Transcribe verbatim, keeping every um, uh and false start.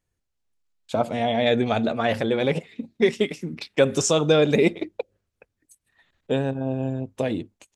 مش عارف اي حاجه دي معلقه معايا، خلي بالك. كان تصاغ ده ولا ايه؟ آه طيب.